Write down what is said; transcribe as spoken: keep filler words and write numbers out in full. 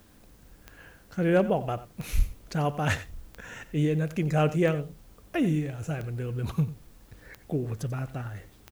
คราวนี้เราบอกแบบเช้าไปไอ้เหี้ยนัดกินข้าวเที่ยงไอ้เหี้ยใส่เหมือนเดิมเลยมึงกูจะบ้าตาย